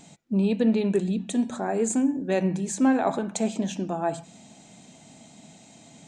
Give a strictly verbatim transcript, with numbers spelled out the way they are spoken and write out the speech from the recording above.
Neben den beliebten Preisen werden diesmal auch im technischen Bereich